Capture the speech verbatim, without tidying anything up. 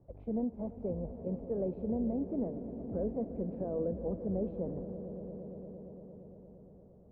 Action and testing, installation and maintenance, process control and automation.